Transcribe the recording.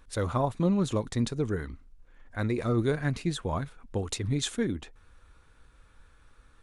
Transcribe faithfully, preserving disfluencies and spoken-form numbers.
So Halfman was locked into the room, and the ogre and his wife brought him his food.